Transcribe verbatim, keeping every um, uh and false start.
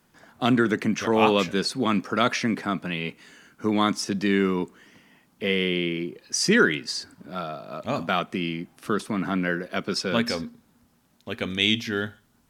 under the control of this one production company who wants to do a series uh, oh. about the first one hundred episodes. Like a like a major